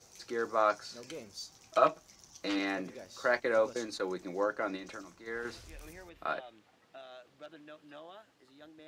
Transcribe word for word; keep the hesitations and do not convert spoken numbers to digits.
gearbox no games. up and crack it open so we can work on the internal gears. Uh, Brother Noah is a young man.